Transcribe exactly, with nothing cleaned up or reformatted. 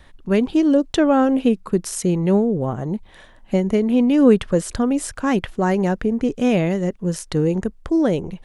When he looked around, he could see no one, and then he knew it was Tommy's kite flying up in the air that was doing the pulling.